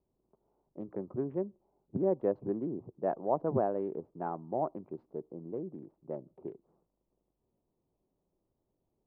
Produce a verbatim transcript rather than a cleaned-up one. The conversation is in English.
In conclusion, we are just relieved that Water Valley is now more interested in ladies than kids.